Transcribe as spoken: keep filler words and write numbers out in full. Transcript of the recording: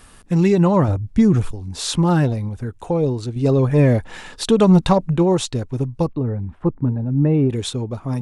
and Leonora, beautiful and smiling with her coils of yellow hair, stood on the top doorstep with a butler and footman and a maid or so behind